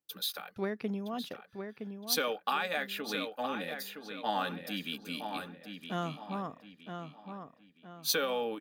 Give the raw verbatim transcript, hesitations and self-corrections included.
Christmas time. Where can you watch it? Where can you watch so it? So I actually so own I it actually on D V D. On D V D. Uh-huh. Uh-huh. Uh-huh. So